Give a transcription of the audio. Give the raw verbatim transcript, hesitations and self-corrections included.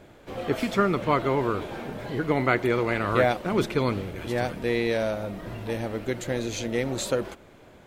If you turn the puck over, you're going back the other way in a hurry. Yeah. That was killing you guys. Yeah, they uh, they have a good transition game. We start